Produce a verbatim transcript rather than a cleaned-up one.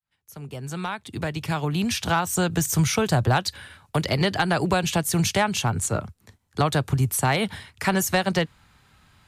Zum Gänsemarkt über die Karolinstraße bis zum Schulterblatt und endet an der U-Bahn-Station Sternschanze. Laut der Polizei kann es während der